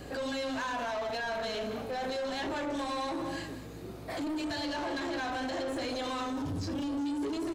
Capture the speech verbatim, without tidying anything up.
Kung ngayong araw, grabe, grabe yung effort mo. Hindi talaga ako nahirapan dahil sa inyo, ma'am.